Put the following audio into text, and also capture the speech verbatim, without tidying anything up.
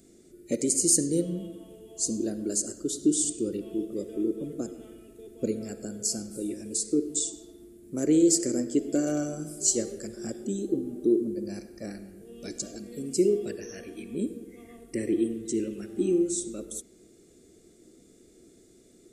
Edisi Senin sembilan belas Agustus dua ribu dua puluh empat, peringatan Santo Yohanes Kudus. Mari sekarang kita siapkan hati untuk mendengarkan bacaan Injil pada hari ini dari Injil Matius bab